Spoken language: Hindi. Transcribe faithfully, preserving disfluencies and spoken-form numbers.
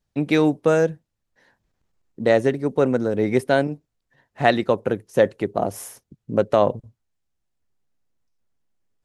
के ऊपर, डेजर्ट के ऊपर मतलब रेगिस्तान, हेलीकॉप्टर सेट के पास। बताओ।